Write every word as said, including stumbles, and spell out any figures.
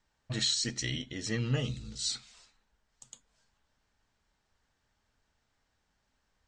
The largest city is in Mainz.